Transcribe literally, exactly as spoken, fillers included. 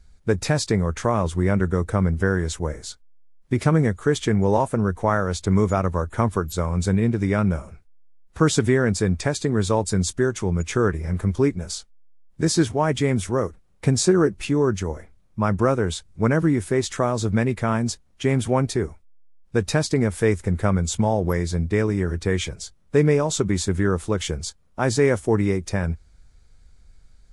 The testing or trials we undergo come in various ways. Becoming a Christian will often require us to move out of our comfort zones and into the unknown. Perseverance in testing results in spiritual maturity and completeness. This is why James wrote, "Consider it pure joy, my brothers, whenever you face trials of many kinds," James one two. The testing of faith can come in small ways and daily irritations. They may also be severe afflictions, Isaiah forty-eight ten.